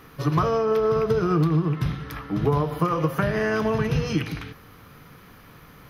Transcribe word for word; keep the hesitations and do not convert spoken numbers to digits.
A mother, work for the family.